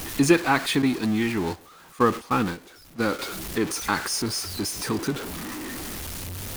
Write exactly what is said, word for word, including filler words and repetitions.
Is it actually unusual for a planet that its axis is tilted?